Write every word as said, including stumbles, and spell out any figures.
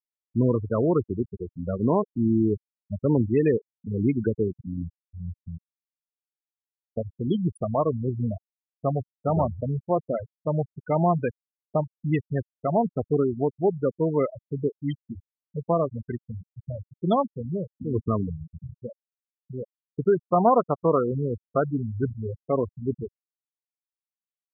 но разговоры идут очень давно, и на самом деле лига готовится. Потому что лиги Самара нужна. Потому что команд там не хватает. Потому что команды, там есть несколько команд, которые вот-вот готовы отсюда уйти. Ну, по разным причинам. Финансы, ну, в основном. Да. Да. И то есть Самара, которая имеет стабильный бюджет, хороший бюджет,